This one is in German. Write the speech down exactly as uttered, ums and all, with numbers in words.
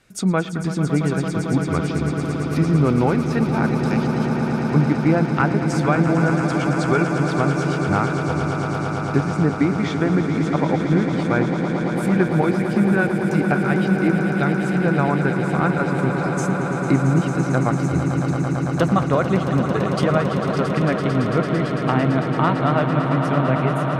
Zum Beispiel sind regelrechte Brutmaschinen. Sie sind nur neunzehn Tage trächtig und gebären alle zwei Monate zwischen zwölf und zwanzig Nachkommen. Das ist eine Babyschwemme, die ist aber auch nötig, weil viele Mäusekinder, die erreichen eben dank vieler lauernder Gefahren, also von Katzen, eben nicht das Erwachsene. Das macht deutlich, im Tierreich ist das Kinderkriegen wirklich eine arterhaltende Funktion. Da geht es